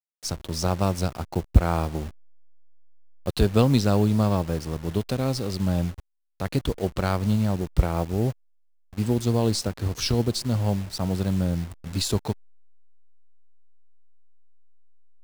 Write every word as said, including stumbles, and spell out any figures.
sa to zavádza ako právo. A to je veľmi zaujímavá vec, lebo doteraz sme takéto oprávnenie alebo právo vyvodzovali z takého všeobecného, samozrejme vysoko